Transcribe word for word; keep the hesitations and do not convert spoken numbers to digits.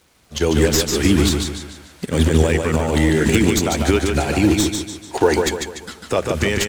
Joe Yesko, he was, you know, he's been laboring all year, and he was not good tonight. He was great. Thought the bench